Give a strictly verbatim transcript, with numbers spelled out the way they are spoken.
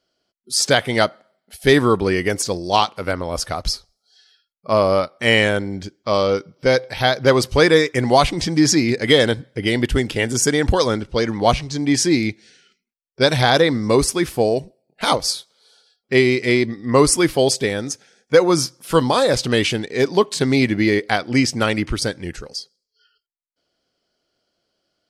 stacking up favorably against a lot of M L S Cups. Uh, and, uh, that had, that was played in Washington, D C Again, a game between Kansas City and Portland, played in Washington, D C that had a mostly full house, a, a mostly full stands. That was, from my estimation, it looked to me to be at least ninety percent neutrals.